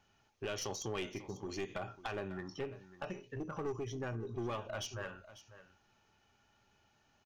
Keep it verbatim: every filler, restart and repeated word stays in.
La chanson a été composée par Alan Menken avec les paroles originales d'Howard Ashman.